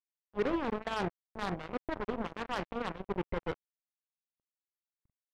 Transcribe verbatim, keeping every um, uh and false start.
ஒரே ஒரு நாள் நான் நினைத்தபடி மன வாழ்க்கை அமைந்துவிட்டது.